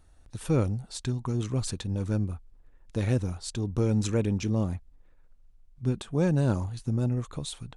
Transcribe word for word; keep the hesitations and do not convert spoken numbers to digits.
The fern still grows russet in November, the heather still burns red in July. But where now is the manor of Cosford?